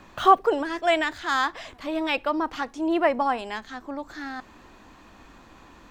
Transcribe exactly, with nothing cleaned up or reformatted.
ขอบคุณมากเลยนะคะถ้ายังไงก็มาพักที่นี่บ่อยๆนะคะคุณลูกค้า